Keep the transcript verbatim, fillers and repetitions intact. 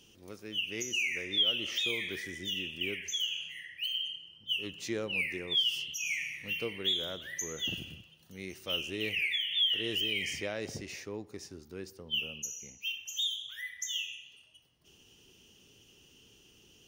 Você vê isso daí, olha o show desses indivíduos. Eu te amo, Deus. Muito obrigado por me fazer presenciar esse show que esses dois estão dando aqui.